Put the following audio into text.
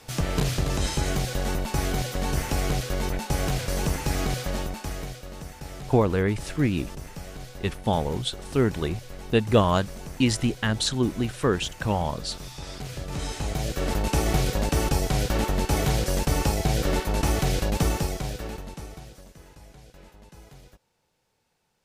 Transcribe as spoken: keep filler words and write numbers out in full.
Corollary three. It follows, thirdly, that God is the absolutely first cause.